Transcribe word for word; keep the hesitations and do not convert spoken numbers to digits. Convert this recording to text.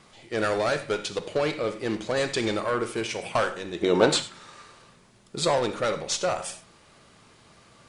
in our life, but to the point of implanting an artificial heart into humans. This is all incredible stuff.